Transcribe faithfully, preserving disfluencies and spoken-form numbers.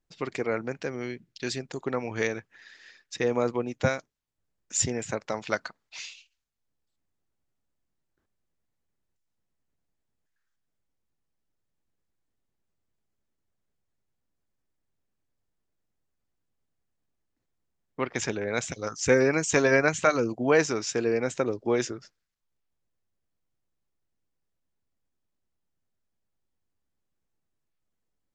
porque realmente a mí- yo siento que una mujer se ve más bonita sin estar tan flaca. Porque se le ven hasta los, se ven, se le ven hasta los huesos, se le ven hasta los huesos.